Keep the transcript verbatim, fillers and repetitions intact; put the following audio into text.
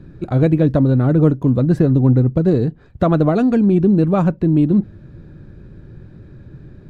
அகதிகள் தமது நாடுகளுக்குள் வந்து சேர்ந்து கொண்டிருப்பது தமது வளங்கள் மீதும் நிர்வாகத்தின் மீதும்